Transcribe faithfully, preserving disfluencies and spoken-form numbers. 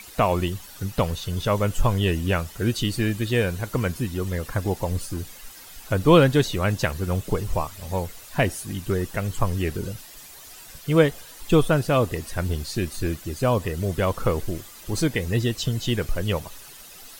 道理，很懂行销跟创业一样，可是其实这些人他根本自己就没有开过公司。很多人就喜欢讲这种鬼话，然后害死一堆刚创业的人。因为就算是要给产品试吃，也是要给目标客户，不是给那些亲戚的朋友嘛。